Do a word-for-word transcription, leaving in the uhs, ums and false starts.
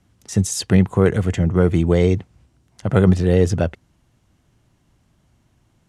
since the Supreme Court overturned Roe v. Wade. Our program today is about